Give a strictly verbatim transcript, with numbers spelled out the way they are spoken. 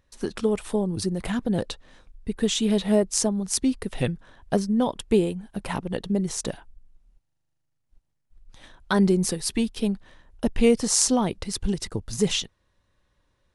that Lord Fawn was in the Cabinet, because she had heard someone speak of him as not being a Cabinet Minister, and in so speaking appear to slight his political position.